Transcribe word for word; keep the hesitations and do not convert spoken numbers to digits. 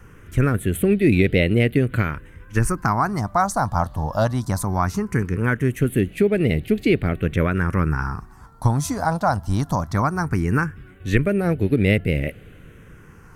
지난주 송도 예배 내든카 그래서 다완네 파산 파르토 어디에서 워싱턴 그가도 초주 주변에 죽지 파르토 저와나로나 공시 안장 뒤도 저와낭 베이나日本南国个美北